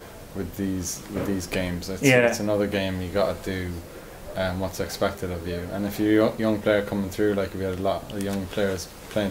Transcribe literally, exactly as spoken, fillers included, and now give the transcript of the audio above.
with these with these games. It's, yeah. it's another game you got to do um, what's expected of you. And if you're a young player coming through, like we had a lot of young players